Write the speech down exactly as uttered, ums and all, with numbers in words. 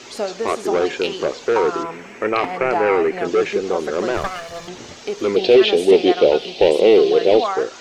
So this population and prosperity um, are not and, primarily uh, you know, conditioned on their amount. Limitation will be felt far earlier elsewhere.